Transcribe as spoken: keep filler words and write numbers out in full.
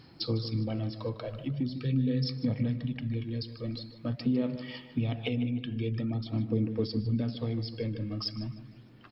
So Simbalanced scorecard. If you spend less, you are likely to get less points. But here we are aiming to get the maximum point possible. That's why we spend the maximum.